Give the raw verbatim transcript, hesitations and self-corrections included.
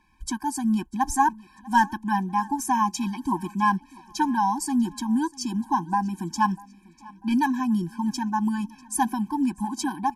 cho các doanh nghiệp lắp ráp và tập đoàn đa quốc gia trên lãnh thổ Việt Nam, trong đó doanh nghiệp trong nước chiếm khoảng ba mươi phần trăm. Đến năm hai nghìn không trăm ba mươi, sản phẩm công nghiệp hỗ trợ đáp